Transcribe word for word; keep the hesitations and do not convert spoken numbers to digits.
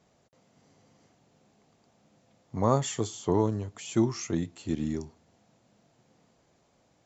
маша соня ксюша и кирилл